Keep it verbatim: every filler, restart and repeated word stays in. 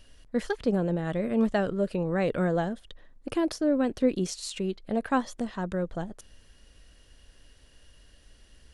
Reflecting on the matter, and without looking right or left, the councillor went through East Street and across the Habro Platz.